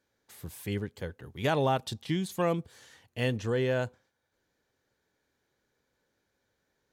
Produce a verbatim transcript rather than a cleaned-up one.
for favorite character. We got a lot to choose from. Andrea,